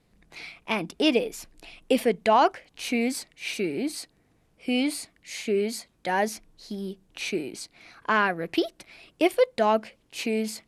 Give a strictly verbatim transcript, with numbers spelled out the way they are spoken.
And it is, if a dog chews shoes, whose shoes does he choose? I repeat, if a dog chews